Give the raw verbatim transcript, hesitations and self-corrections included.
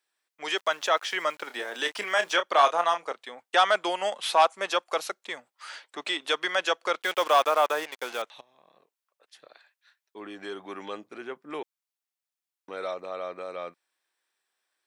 मुझे पंचाक्षरी मंत्र दिया है, लेकिन मैं जप राधा नाम करती हूँ, क्या मैं दोनों साथ में जप कर सकती हूँ? क्योंकि जब भी मैं जप करती हूँ तब राधा राधा ही निकल जाता है। हाँ, अच्छा है, थोड़ी देर गुरु मंत्र जप लो, मैं राधा राधा राधा